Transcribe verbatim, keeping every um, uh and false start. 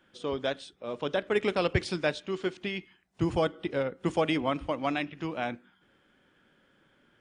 So that's uh, for that particular color pixel, that's two fifty, two forty, uh, two forty, one ninety-two, and